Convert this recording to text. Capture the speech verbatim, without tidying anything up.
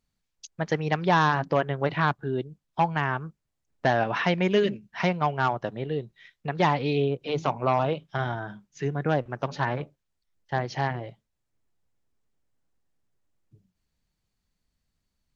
มันจะมีน้ำยาตัวหนึ่งไว้ทาพื้นห้องน้ำแต่ให้ไม่ลื่นให้เงาเงาแต่ไม่ลื่นน้ำยาเอเอสองร้อยอ่าซื้อมาด้วยมันต้องใช้ใช่ใช่